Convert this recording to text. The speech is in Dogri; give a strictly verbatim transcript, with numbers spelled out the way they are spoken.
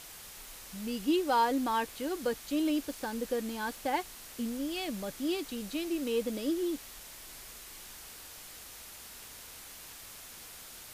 मिगी वालमार्ट च बच्चें लेई पसंद करने आस्तै इन्नियें मतियें चीजें दी मेद नेईं ही।